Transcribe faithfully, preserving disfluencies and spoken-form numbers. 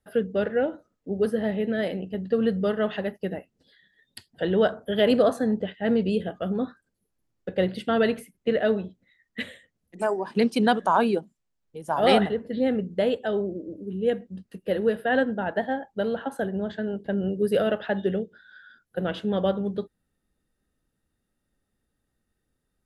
سافرت بره وجوزها هنا، يعني كانت بتولد بره وحاجات كده يعني. فاللي هو غريبه اصلا انت تهتمي بيها، فاهمه؟ ما اتكلمتيش معاها بقالك كتير قوي. لا، وحلمتي انها بتعيط، هي اه زعلانه. حلمت ان هي متضايقه و- واللي هي بتتكلم، وهي فعلا بعدها ده اللي حصل، ان هو عشان كان جوزي اقرب حد له، كانوا عايشين مع بعض مده